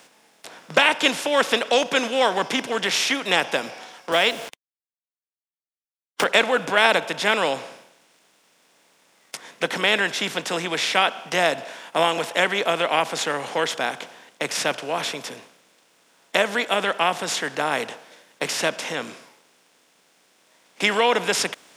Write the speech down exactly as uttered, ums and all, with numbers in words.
Back and forth in open war where people were just shooting at them, right? For Edward Braddock, the general, the commander-in-chief, until he was shot dead along with every other officer on horseback except Washington. Every other officer died except him. He wrote of this